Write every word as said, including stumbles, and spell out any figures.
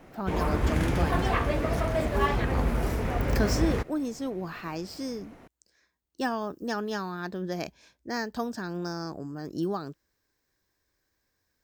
泡脚的中断。可是问题是我还是要尿尿啊，对不对？那通常呢，我们以往